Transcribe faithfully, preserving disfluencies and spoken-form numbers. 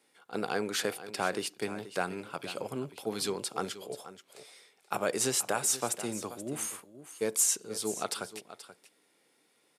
an einem Geschäft beteiligt bin, dann habe ich auch einen Provisionsanspruch. Aber ist es das, was den Beruf jetzt so attraktiv macht?